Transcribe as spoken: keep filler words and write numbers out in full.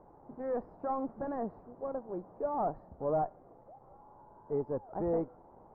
Drew a strong finish. What have we got? Well, that is a big